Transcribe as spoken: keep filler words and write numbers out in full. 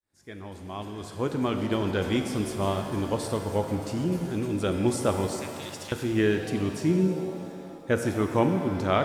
Skennhaus-Marlow ist heute mal wieder unterwegs, und zwar in Rostock-Rockentin in unserem Musterhaus. Ich treffe hier Thilo Zienen. Herzlich willkommen, guten Tag.